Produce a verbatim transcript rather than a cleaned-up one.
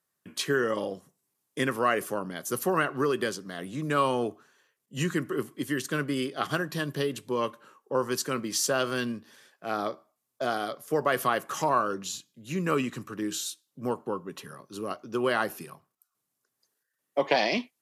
material in a variety of formats. The format really doesn't matter. You know, you can, if, if it's going to be a one hundred ten page book, or if it's going to be seven uh, uh, four by five cards, you know you can produce more board material, is what, the way I feel. Okay.